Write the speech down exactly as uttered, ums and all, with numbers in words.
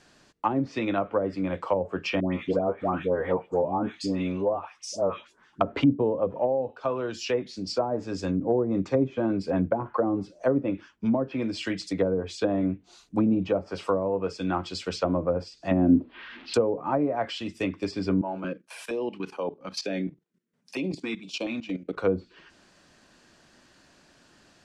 I'm seeing an uprising and a call for change without John Very Hopeful. I'm seeing lots of, of people of all colors, shapes, and sizes, and orientations, and backgrounds, everything, marching in the streets together, saying we need justice for all of us and not just for some of us. And so I actually think this is a moment filled with hope of saying things may be changing, because